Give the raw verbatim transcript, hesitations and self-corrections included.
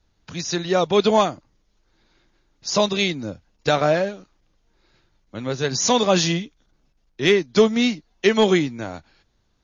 Priscilla Baudouin, Sandrine Tarrer, mademoiselle Sandra J et Domi et Maureen.